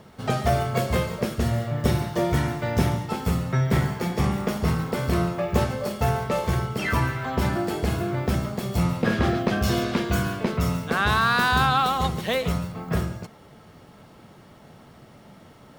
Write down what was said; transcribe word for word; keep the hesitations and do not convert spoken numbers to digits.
Now, hey,